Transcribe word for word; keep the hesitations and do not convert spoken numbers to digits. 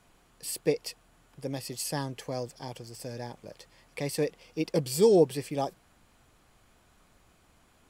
spit the message sound twelve out of the third outlet. Okay, so it, it absorbs, if you like,